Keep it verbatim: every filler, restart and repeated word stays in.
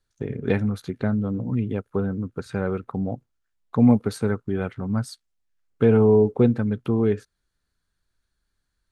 eh, diagnosticando, ¿no? Y ya pueden empezar a ver cómo, cómo empezar a cuidarlo más. Pero cuéntame tú,